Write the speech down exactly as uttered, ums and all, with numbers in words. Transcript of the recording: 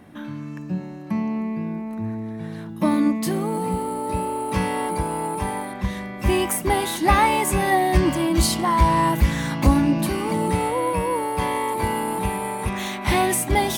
Und du wiegst mich leise in den Schlaf. Und du hältst mich